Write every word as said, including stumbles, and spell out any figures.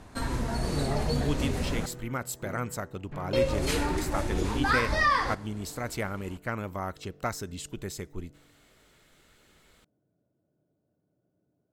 Putin și-a exprimat speranța că după alegerile din Statele Unite, administrația americană va accepta să discute securitate.